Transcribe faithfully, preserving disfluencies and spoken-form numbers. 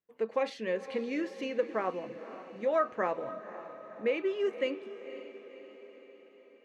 The question is, can you see the problem? Your problem. Maybe you think